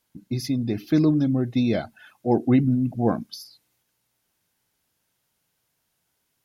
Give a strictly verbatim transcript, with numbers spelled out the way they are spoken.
is in the phylum Nemertea or ringworms.